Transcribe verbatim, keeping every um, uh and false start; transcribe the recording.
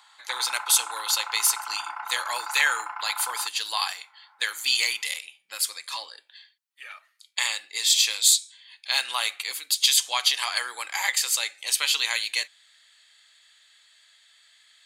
There was an episode where it was like basically their oh their like Fourth of July, their V A Day. That's what they call it. Yeah. And it's just and like if it's just watching how everyone acts, it's like especially how you get